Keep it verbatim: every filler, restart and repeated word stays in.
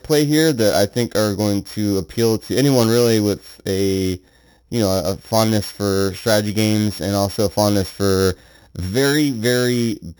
play here that I think are going to appeal to anyone really with a, you know, a fondness for strategy games and also a fondness for very, very